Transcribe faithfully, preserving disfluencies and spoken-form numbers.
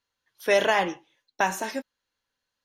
Ferrari, pasaje